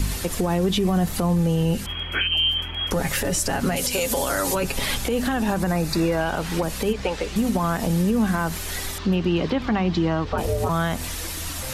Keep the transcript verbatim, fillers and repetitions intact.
Like, why would you want to film me breakfast at my table? Or like, they kind of have an idea of what they think that you want, and you have maybe a different idea of what you want.